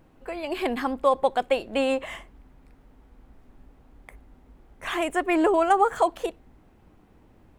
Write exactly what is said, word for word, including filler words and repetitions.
ก็ยังเห็นทำตัวปกติดีใครจะไปรู้แล้วว่าเขาคิด